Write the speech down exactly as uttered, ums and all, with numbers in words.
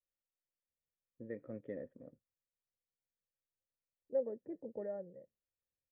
全然関係ないですもん。なんか結構これあんね。